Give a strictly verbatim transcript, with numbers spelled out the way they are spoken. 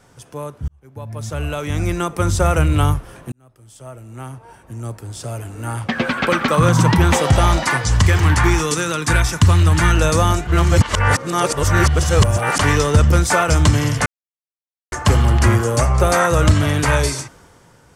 Spot. Hoy voy a pasarla bien y no pensar en nada, y no pensar en nada, y no pensar en nada. Porque a veces pienso tanto que me olvido de dar gracias cuando me levanto. No me nada, se va, olvido de pensar en mí, que me olvido hasta de dormir, hey.